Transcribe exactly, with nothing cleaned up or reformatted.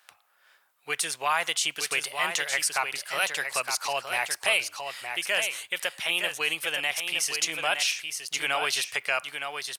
Which is why the cheapest way to enter X Copies Collector Club is called Max Pain. Because if the pain of waiting for the next piece is too much, you can always just pick up